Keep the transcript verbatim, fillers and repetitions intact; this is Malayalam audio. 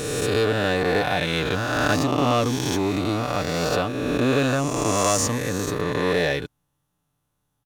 ആയാലും രാജകുമാറും ജോലിയും പറഞ്ഞേച്ച പൂവെല്ലാം ഉപവാസം എന്ന ചിത്രത്തിലൂടെയായിരുന്നു.